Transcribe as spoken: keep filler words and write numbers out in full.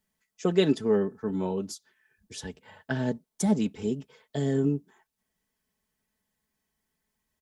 she'll get into her, her modes. She's like, uh, Daddy Pig, um,